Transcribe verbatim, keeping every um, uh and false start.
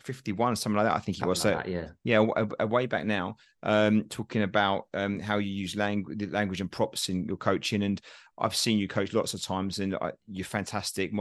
fifty-one, something like that. I think he was. Like so, that, yeah, yeah, a, a way back now, um, talking about um, how you use language, language and props in your coaching. And I've seen you coach lots of times, and uh, you're fantastic.